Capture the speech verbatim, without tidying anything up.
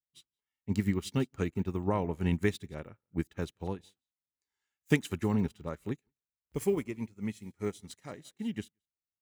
and give you a sneak peek into the role of an investigator with Tas Police. Thanks for joining us today, Flick. Before we get into the missing persons case, can you just